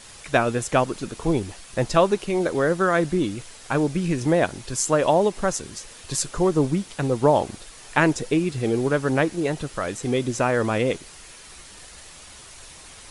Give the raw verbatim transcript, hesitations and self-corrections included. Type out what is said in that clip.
Take thou this goblet to the queen, and tell the king that wherever I be, I will be his man, to slay all oppressors, to succour the weak and the wronged, and to aid him in whatever knightly enterprise he may desire my aid.